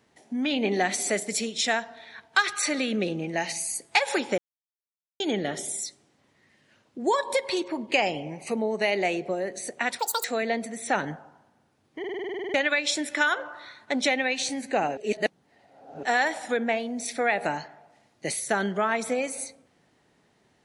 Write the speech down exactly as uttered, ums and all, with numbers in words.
Meaningless, says the teacher. Utterly meaningless. Everything meaningless. What do people gain from all their labours at toil under the sun? Generations come and generations go. The earth remains forever. The sun rises,